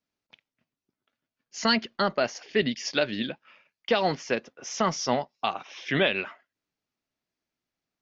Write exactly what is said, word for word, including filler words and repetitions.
cinq impasse Félix Laville, quarante-sept, cinq cents à Fumel